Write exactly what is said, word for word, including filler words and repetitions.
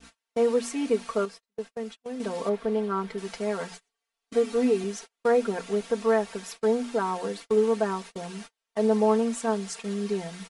They were seated close to the French window opening onto the terrace. The breeze, fragrant with the breath of spring flowers, blew about them, and the morning sun streamed in.